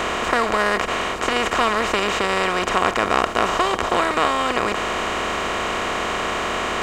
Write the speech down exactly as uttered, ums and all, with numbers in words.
for work. Today's conversation, we talk about the hope hormone, and we